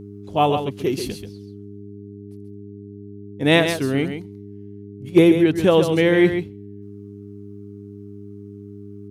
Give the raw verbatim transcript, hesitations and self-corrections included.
qualifications. In answering, Gabriel tells Mary,